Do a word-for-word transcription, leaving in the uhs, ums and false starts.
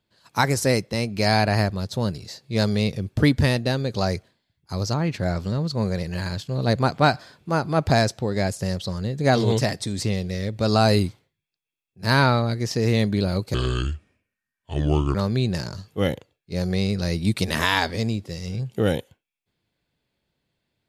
I can say, thank God I had my twenties. You know what I mean? And pre-pandemic, like, I was already traveling. I was going to go international. Like, my, my, my, my passport got stamps on it. They got mm-hmm. little tattoos here and there. But, like, now I can sit here and be like, okay, hey, I'm working on me now. Right. You know what I mean? Like, you can have anything. Right.